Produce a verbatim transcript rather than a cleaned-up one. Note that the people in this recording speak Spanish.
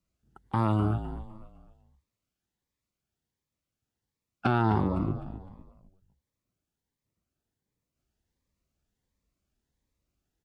Ah, ah, bueno.